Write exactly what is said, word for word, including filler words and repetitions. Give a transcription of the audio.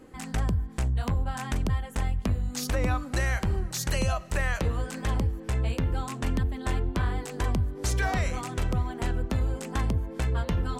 Stay up there, stay up there. Your life ain't gonna be nothing like my life. Straight. I'm gonna grow and have a good life. I'm gonna